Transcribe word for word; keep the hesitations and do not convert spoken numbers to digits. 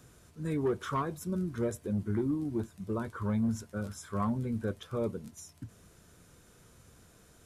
They were tribesmen dressed in blue with black rings uh, surrounding their turbans.